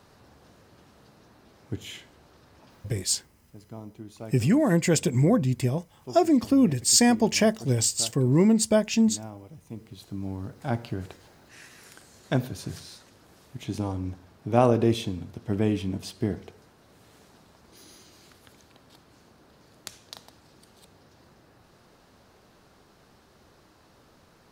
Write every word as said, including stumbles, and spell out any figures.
which base. Has gone through cycles. If you are interested in more detail, I've included sample checklists for room inspections. Now what I think is the more accurate emphasis, which is on validation of the pervasion of spirit.